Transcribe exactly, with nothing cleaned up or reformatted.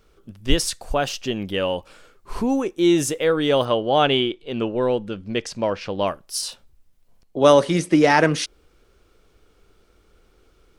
this question, Gil. Who is Ariel Helwani in the world of mixed martial arts? Well, he's the Adam